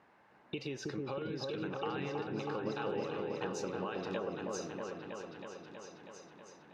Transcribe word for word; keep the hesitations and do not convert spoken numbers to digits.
It is composed of an iron-nickel alloy and some light elements.